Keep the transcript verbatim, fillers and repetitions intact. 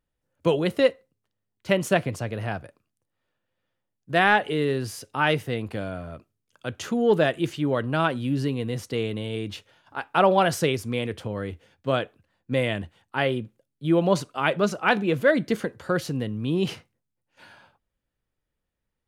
But with it, ten seconds I could have it. That is, I think, uh, a tool that if you are not using in this day and age, I, I don't want to say it's mandatory, but man, I you almost I must I'd be a very different person than me